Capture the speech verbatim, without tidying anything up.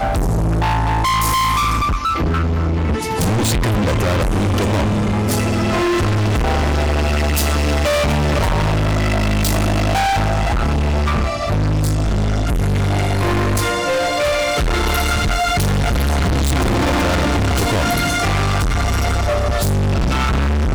musicandaclara punto com.